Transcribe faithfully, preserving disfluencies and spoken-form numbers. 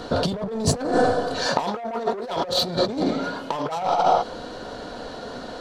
কিভাবে নিছেন? আমরা মনে করি আমরা শিল্পী, আমরা